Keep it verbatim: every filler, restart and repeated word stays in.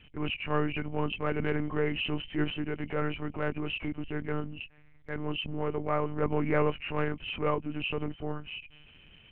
He was charged at once by the men in gray so fiercely that the gunners were glad to escape with their guns, and once more the wild rebel yell of triumph swelled through the southern forest.